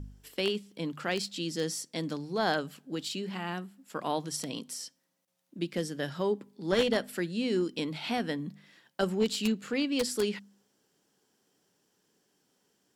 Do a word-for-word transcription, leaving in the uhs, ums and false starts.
faith in Christ Jesus and the love which you have for all the saints, because of the hope laid up for you in heaven, of which you previously